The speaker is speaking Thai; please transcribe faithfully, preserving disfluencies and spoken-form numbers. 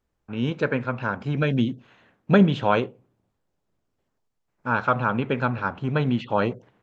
นี้จะเป็นคำถามที่ไม่มีไม่มีช้อยอ่าคำถามนี้เป็นคำถามที่ไม่มีช้อย